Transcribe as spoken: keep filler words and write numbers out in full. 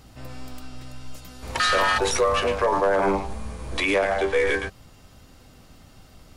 Self-destruction program deactivated.